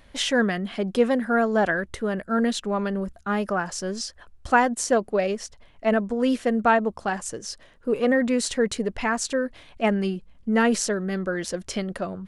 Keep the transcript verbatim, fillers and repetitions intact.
Sherman had given her a letter to an earnest woman with eyeglasses, plaid silk waist, and a belief in Bible classes, who introduced her to the pastor and the nicer members of Tincomb.